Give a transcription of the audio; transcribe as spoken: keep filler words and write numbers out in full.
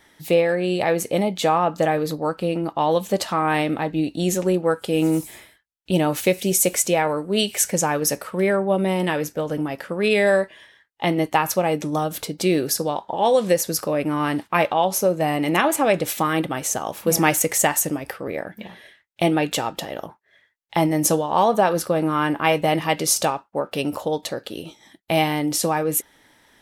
very, I was in a job that I was working all of the time. I'd be easily working, you know, fifty, sixty hour weeks because I was a career woman. I was building my career and that that's what I'd love to do. So while all of this was going on, I also then, and that was how I defined myself, was yeah. my success in my career yeah. and my job title. And then so while all of that was going on, I then had to stop working cold turkey. And so I was